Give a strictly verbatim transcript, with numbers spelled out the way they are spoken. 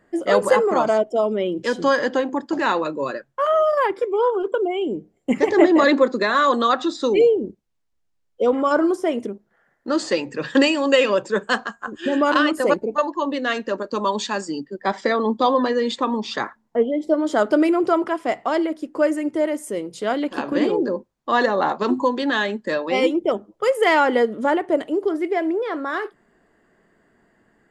Mas É onde o- você a mora próxima. Eu tô, atualmente? eu tô em Portugal agora. Ah, que bom, eu também. Você também mora em Portugal, norte ou sul? Sim, eu moro no centro. No centro, nenhum nem outro. Eu moro Ah, no então vamos centro. vamos combinar então para tomar um chazinho. Que o café eu não tomo, mas a gente toma um chá. A gente toma chá. Eu também não tomo café. Olha que coisa interessante. Olha que Tá curioso. vendo? Olha lá, vamos combinar então, É, hein? então. Pois é, olha, vale a pena. Inclusive, a minha máquina